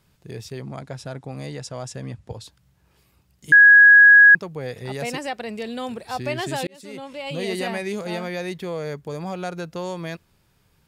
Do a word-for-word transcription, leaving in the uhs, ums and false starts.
Yo decía, yo me voy a casar con ella, esa va a ser mi esposa. Y pues ella apenas se, se aprendió el nombre, sí, apenas sí, sabía sí, su sí. nombre ahí. No, y ella sea, me dijo, ah. ella me había dicho, eh, podemos hablar de todo menos